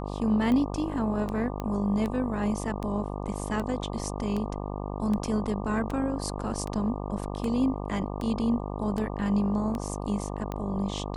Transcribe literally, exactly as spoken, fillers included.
Humanity, however, will never rise above the savage state until the barbarous custom of killing and eating other animals is abolished.